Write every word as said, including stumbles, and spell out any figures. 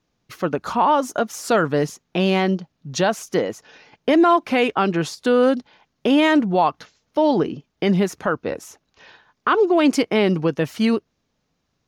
for the cause of service and justice. M L K understood and walked fully in his purpose. I'm going to end with a few